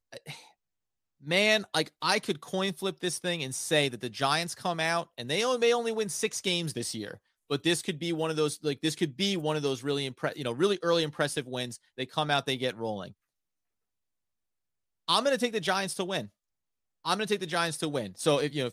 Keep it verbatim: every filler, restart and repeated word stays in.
man, like I could coin flip this thing and say that the Giants come out and they only, may only win six games this year, but this could be one of those, like this could be one of those really impre- you know, really early impressive wins. They come out, they get rolling. I'm going to take the Giants to win. I'm going to take the Giants to win. So if you know,